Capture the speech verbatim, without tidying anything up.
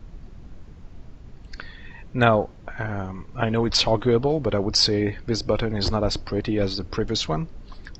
Now, um, I know it's arguable, but I would say this button is not as pretty as the previous one.